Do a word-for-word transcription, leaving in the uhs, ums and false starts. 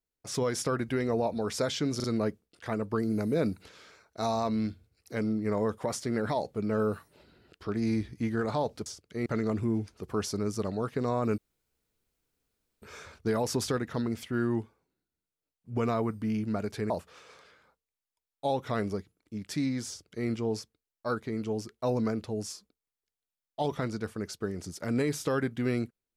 So I started doing a lot more sessions and like kind of bringing them in um, and, you know, requesting their help. And they're pretty eager to help, depending on who the person is that I'm working on. And they also started coming through when I would be meditating. All kinds, like E Ts, angels, archangels, elementals, all kinds of different experiences. And they started doing